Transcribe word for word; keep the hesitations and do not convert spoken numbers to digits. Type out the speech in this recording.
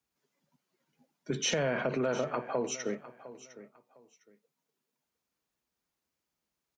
The chair had leather upholstery.